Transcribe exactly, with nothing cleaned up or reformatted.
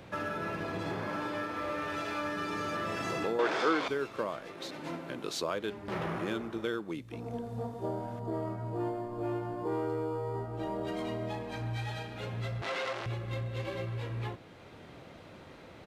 The Lord heard their cries and decided to end their weeping.